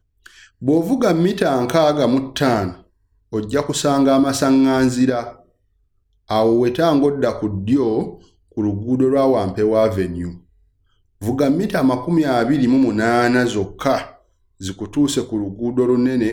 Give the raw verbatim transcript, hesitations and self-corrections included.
Bw'ovuga mita nkaaga mu ttaano ojja kusanga amasaŋŋanzira. Awo wetanga odda ku ddyo ku luguudo lwa Wampewo Avenue. Vuga mita makumi abiri mu munaana zokka zikutuuse ku luguudo lunene